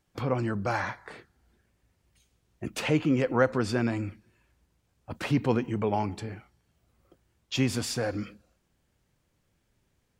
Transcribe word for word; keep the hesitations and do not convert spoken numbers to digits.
put on your back, and taking it representing a people that you belong to. Jesus said,